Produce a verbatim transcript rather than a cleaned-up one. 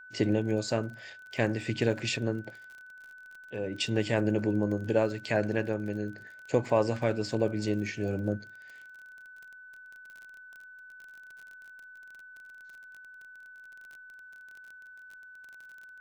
dinlemiyorsan kendi fikir akışının, eee, içinde kendini bulmanın, birazcık kendine dönmenin çok fazla faydası olabileceğini düşünüyorum ben.